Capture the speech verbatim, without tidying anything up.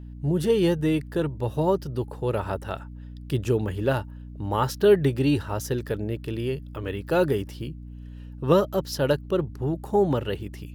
मुझे यह देख कर बहुत दुख हो रहा था कि जो महिला मास्टर डिग्री हासिल करने के लिए अमेरिका गई थी, वह अब सड़क पर भूखों मर रही थी।